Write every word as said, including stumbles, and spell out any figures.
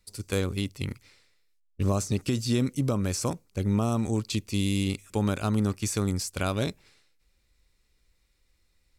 to tail eating. Vlastne keď jem iba mäso, tak mám určitý pomer aminokyselín v strave.